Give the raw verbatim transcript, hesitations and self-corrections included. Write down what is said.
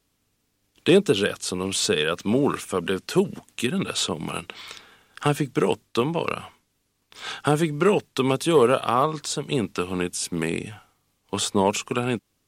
Det är inte rätt som de säger att morfar blev tokig den där sommaren. Han fick bråttom bara. Han fick bråttom att göra allt som inte hunnits med. Och snart skulle han inte